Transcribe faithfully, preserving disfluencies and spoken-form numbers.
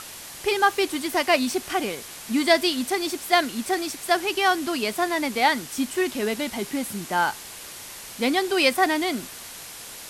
필 머피 주지사가 이십팔일 뉴저지 이천이십삼 이천이십사 회계연도 예산안에 대한 지출 계획을 발표했습니다. 내년도 예산안은